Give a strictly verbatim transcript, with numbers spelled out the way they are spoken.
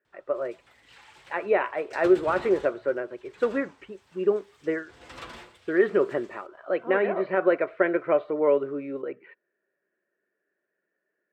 But like, I, yeah, I, I was watching this episode and I was like, it's so weird. We don't there. There is no pen pal now. Like oh, now, no. you just have like a friend across the world who you like.